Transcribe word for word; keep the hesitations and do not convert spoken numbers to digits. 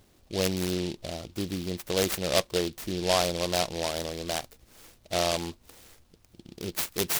when you uh, do the installation or upgrade to Lion or Mountain Lion on your Mac. Um, it's, it's